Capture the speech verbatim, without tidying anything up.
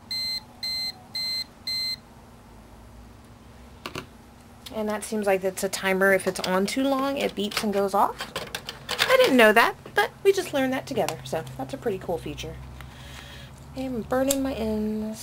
And that seems like it's a timer. If it's on too long, it beeps and goes off. I didn't know that, but we just learned that together. So that's a pretty cool feature. I'm burning my ends.